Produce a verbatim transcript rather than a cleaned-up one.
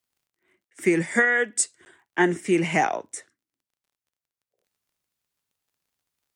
feel heard, and feel held.